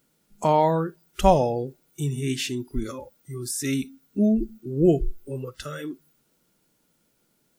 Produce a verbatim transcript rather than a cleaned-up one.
are tall in Haitian Creole. You say ou wo one more time.